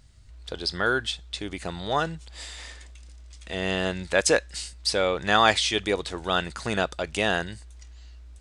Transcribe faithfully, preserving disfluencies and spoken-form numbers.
So just merge, two become one, and that's it. So now I should be able to run cleanup again,